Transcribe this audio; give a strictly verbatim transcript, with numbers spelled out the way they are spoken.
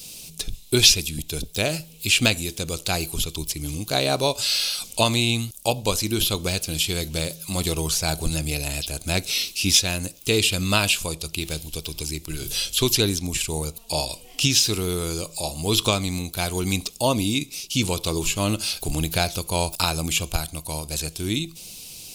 összegyűjtötte, és megírta ebbe a Tájékoztató című munkájába, ami abban az időszakban, hetvenes években Magyarországon nem jelenhetett meg, hiszen teljesen másfajta képet mutatott az épülő szocializmusról, a kiszről, a mozgalmi munkáról, mint ami hivatalosan kommunikáltak az állam és a pártnak a vezetői.